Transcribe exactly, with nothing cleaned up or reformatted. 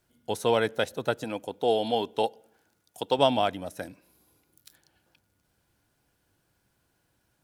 襲われた人たちのことを思うと言葉もありません。